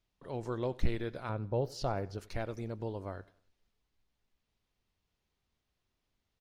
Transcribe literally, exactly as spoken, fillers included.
over located on both sides of Catalina Boulevard.